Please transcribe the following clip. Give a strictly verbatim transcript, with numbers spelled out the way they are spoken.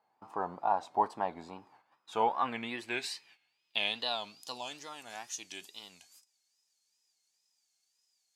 from uh, Sports Magazine. So I'm going to use this. And um, the line drawing I actually did in